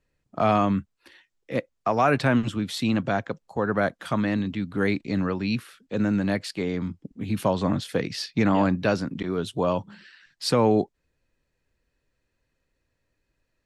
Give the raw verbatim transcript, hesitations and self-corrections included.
Um, it, a lot of times we've seen a backup quarterback come in and do great in relief, and then the next game he falls on his face, you know, yeah. and doesn't do as well. So